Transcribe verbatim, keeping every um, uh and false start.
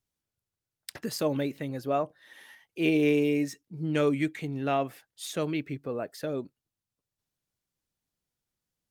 the soulmate thing as well, is no, you can love so many people. Like, so